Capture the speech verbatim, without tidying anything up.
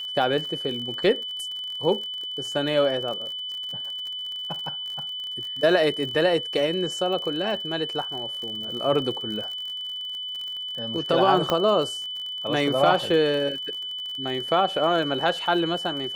اتكعبلت في الموكيت، هوب الصينيه وقعت على الارض، اتدلقت اتدلقت كأن الصاله كلها اتملت لحمه مفرومه، الارض كلها. المشكلة وطبعا عارف خلاص خلاص ما كده ينفعش راحت. ما ينفعش اه ملهاش حل، مثلا ما ينفعش